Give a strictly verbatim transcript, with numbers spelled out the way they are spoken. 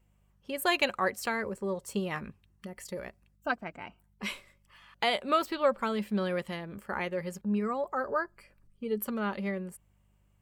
He's like an art star with a little T M next to it. Fuck that guy. uh, most people are probably familiar with him for either his mural artwork. He did some of that here in